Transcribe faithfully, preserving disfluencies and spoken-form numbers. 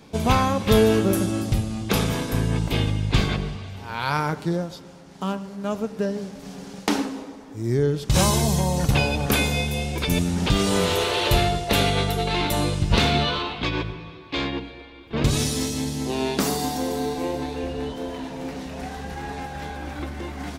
My baby, I guess another day is gone.